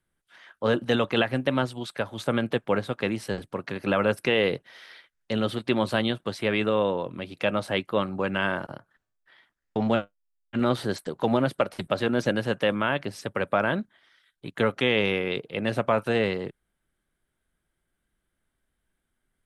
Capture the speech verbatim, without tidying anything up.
o de, de lo que la gente más busca, justamente por eso que dices, porque la verdad es que en los últimos años, pues sí ha habido mexicanos ahí con buena, con buenos, este, con buenas participaciones en ese tema, que se preparan, y creo que en esa parte